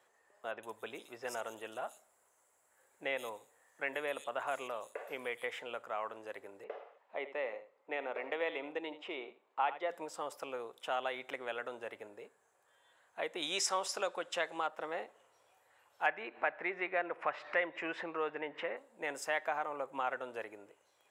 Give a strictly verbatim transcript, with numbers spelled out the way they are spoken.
నాది బొబ్బిలి, విజయనగరం జిల్లా. నేను రెండు వేల పదహారులో ఈ మెడిటేషన్లోకి రావడం జరిగింది. అయితే నేను రెండు వేల ఎనిమిది నుంచి ఆధ్యాత్మిక సంస్థలు చాలా వీటికి వెళ్ళడం జరిగింది. అయితే ఈ సంస్థలోకి వచ్చాక మాత్రమే, అది పత్రిజీ గారిని ఫస్ట్ టైం చూసిన రోజు నుంచే నేను శాకాహారంలోకి మారడం జరిగింది.